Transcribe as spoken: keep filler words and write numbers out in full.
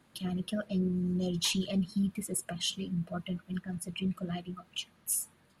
Mechanical energy and heat is especially important when considering colliding objects.